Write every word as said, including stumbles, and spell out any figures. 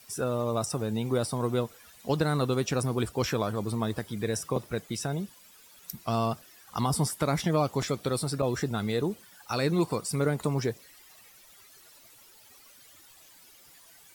Vaso Weddingu. Ja som robil od rána do večera, sme boli v košelách, lebo sme mali taký dress code predpísaný. Uh, a mal som strašne veľa košel, ktoré som si dal ušiť na mieru, ale jednoducho smerujem k tomu, že